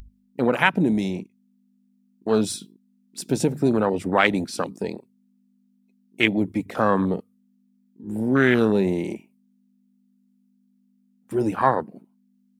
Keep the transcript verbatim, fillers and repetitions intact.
And what happened to me was, specifically when I was writing something, it would become really, really horrible.